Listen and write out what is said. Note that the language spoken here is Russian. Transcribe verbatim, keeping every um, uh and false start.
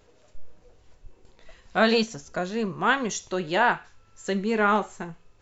алиса скажи маме что я собирался